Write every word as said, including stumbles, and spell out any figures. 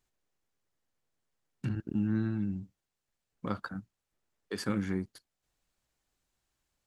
Hum, bacana. Esse é um jeito.